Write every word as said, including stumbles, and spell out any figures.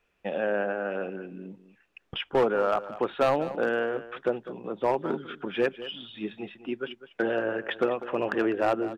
uh, expor à população, uh, portanto, as obras, os projetos e as iniciativas uh, que estão, foram realizadas